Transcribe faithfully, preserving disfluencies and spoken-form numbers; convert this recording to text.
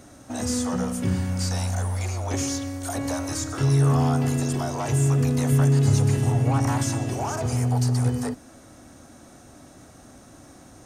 It's sort of saying, I really wish I'd done this earlier on because my life would be different. These are people who want, actually want to be able to do it.